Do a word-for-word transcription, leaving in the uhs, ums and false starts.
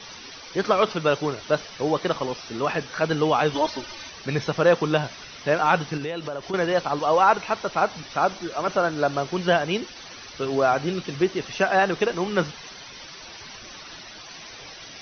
يطلع يقعد في البلكونه بس. هو كده خلاص الواحد خد اللي هو عايزه اصلا من السفريه كلها، فاهم؟ قعده اللي هي البلكونه ديت او قعده حتى ساعات ساعات مثلا لما نكون زهقانين وقاعدين في البيت في الشقه يعني وكده، نقوم ننزل